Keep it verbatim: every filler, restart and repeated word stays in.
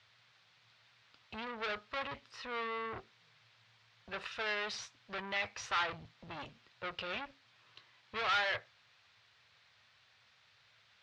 you will put it through the first, the next side bead, okay? You are